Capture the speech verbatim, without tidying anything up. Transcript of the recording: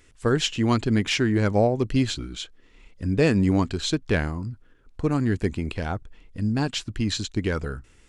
First, you want to make sure you have all the pieces, and then you want to sit down, put on your thinking cap, and match the pieces together.